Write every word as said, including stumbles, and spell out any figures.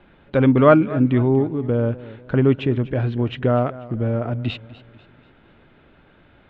ተለም ብለዋል እንዲሁ በከሌሎች የኢትዮጵያ ህዝቦች ጋር በአዲስ